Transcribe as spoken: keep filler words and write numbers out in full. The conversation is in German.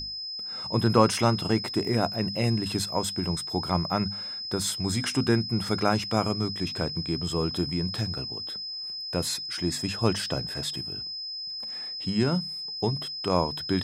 Und in Deutschland regte er ein ähnliches Ausbildungsprogramm an, das Musikstudenten vergleichbare Möglichkeiten geben sollte wie in Tanglewood, das Schleswig-Holstein-Festival. Hier und dort bildete